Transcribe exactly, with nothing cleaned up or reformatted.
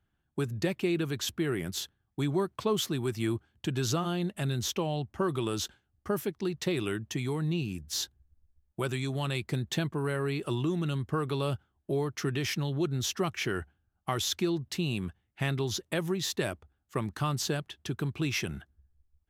With decade of experience, we work closely with you to design and install pergolas perfectly tailored to your needs. Whether you want a contemporary aluminum pergola or traditional wooden structure, our skilled team handles every step from concept to completion.